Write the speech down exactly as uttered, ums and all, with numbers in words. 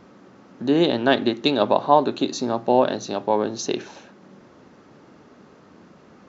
day and night they think about how to keep Singapore and Singaporeans safe